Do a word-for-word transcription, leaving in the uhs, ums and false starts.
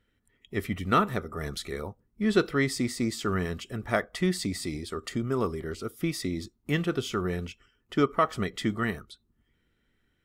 If you do not have a gram scale, use a three c c syringe and pack two c c's or two milliliters of feces into the syringe to approximate two grams.